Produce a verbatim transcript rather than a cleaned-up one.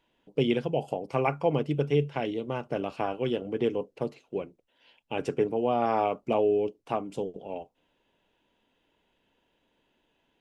ปีแล้วเขาบอกของทะลักเข้ามาที่ประเทศไทยเยอะมากแต่ราคาก็ยังไม่ได้ลดเท่าที่ควรอาจจะเป็นเพราะว่าเราทำส่งออก